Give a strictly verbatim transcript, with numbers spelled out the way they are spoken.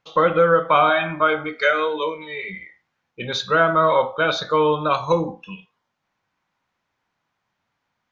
further refined by Michel Launay in his grammar of classical Nahuatl.